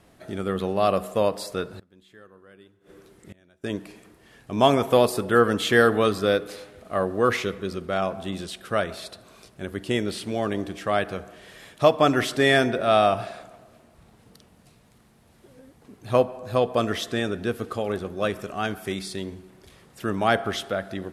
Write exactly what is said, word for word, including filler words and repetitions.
You know, there was a lot of thoughts that have been shared already, and I think among the thoughts that Dervin shared was that our worship is about Jesus Christ. And if we came this morning to try to help understand, uh, help help understand the difficulties of life that I'm facing through my perspective, we're